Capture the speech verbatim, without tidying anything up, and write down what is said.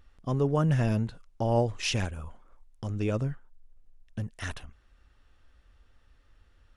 On the one hand, all shadow. On the other, an atom.